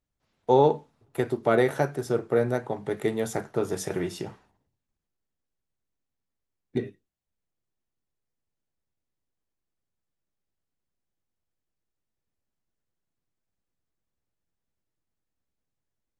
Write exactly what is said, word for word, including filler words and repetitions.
o que tu pareja te sorprenda con pequeños actos de servicio? Sí.